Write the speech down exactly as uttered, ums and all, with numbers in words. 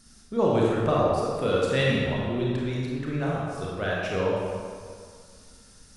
We always repulse at first anyone who intervenes between us and Bradshaw.